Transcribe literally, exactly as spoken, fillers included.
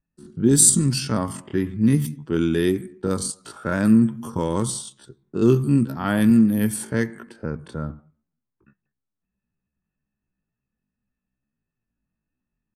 wissenschaftlich nicht belegt, dass Trennkost irgendeinen Effekt hätte.